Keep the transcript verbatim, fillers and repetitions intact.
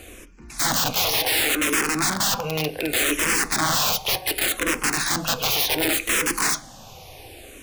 Además, dedicada a otras prácticas como por ejemplo procesos médicos